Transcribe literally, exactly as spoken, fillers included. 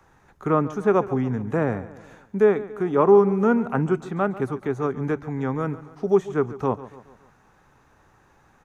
그런 추세가 보이는데, 근데 그 여론은 안 좋지만 계속해서 윤 대통령은 후보 시절부터